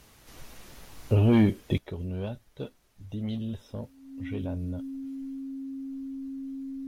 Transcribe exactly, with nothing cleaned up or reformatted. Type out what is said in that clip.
Rue des Cornuattes, dix mille cent Gélannes